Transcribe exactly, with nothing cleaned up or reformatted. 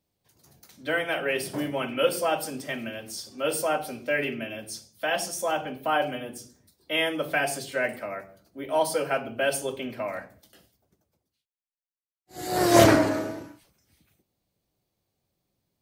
During that race, we won most laps in ten minutes, most laps in thirty minutes, fastest lap in five minutes, and the fastest drag car. We also had the best looking car.